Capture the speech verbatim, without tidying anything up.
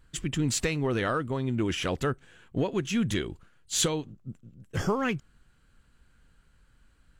between staying where they are or going into a shelter. What would you do? So her idea